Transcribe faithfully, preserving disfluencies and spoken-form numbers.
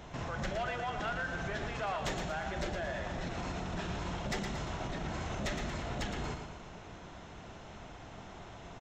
for two thousand one hundred fifty dollars back in the day.